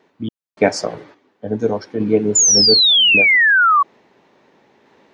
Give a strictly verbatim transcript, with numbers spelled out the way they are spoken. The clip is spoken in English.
Picasso, another Australian, is another find left.